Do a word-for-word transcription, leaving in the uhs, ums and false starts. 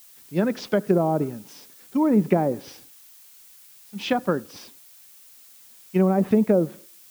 The unexpected audience. Who are these guys? Some shepherds. You know, when I think of